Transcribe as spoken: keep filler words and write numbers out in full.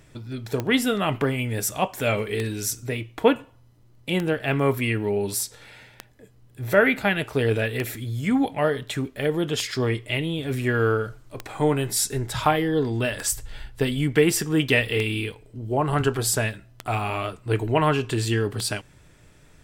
The, the reason I'm bringing this up, though, is they put in their M O V rules very kind of clear that if you are to ever destroy any of your opponent's entire list, that you basically get a one hundred percent, uh, like one hundred to zero percent.